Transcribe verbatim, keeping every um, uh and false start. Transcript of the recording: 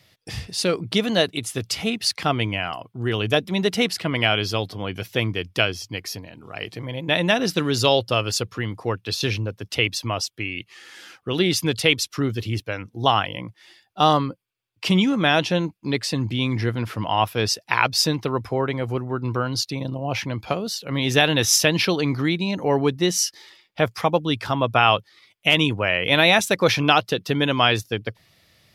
So given that it's the tapes coming out, really, that I mean, the tapes coming out is ultimately the thing that does Nixon in, right? I mean, and, and that is the result of a Supreme Court decision that the tapes must be released, and the tapes prove that he's been lying. Um, can you imagine Nixon being driven from office absent the reporting of Woodward and Bernstein in the Washington Post? I mean, is that an essential ingredient, or would this have probably come about anyway? And I asked that question not to, to minimize the, the